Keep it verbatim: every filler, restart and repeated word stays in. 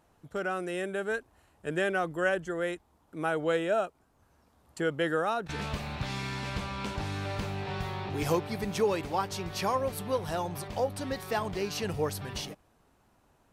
put on the end of it, and then I'll graduate my way up to a bigger object. We hope you've enjoyed watching Charles Wilhelm's ultimate foundation horsemanship.